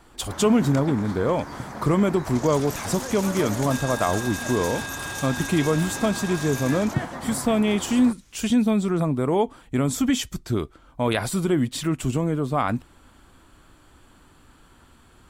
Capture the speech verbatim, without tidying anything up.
저점을 지나고 있는데요. 그럼에도 불구하고 다섯 경기 연속 안타가 나오고 있고요. 어, 특히 이번 휴스턴 시리즈에서는 휴스턴이 추신, 추신 선수를 상대로 이런 수비 시프트, 어, 야수들의 위치를 조정해줘서 안